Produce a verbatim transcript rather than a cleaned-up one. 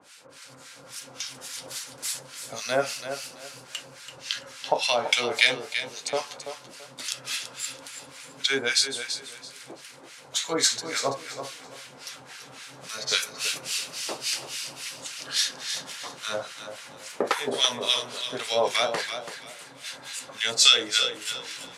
Down there, there, hot high glue again, again, top, top. Do this, do this, squeeze it together. That's it. Uh, uh, here's one that I did a while back. And you'll see that